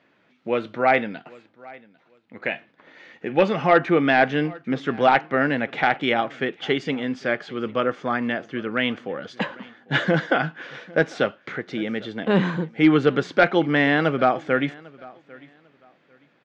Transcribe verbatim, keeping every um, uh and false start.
was bright enough. Okay. It wasn't hard to imagine Mister Blackburn in a khaki outfit chasing insects with a butterfly net through the rainforest. That's a pretty image, isn't it? He was a bespectacled man of about thirty.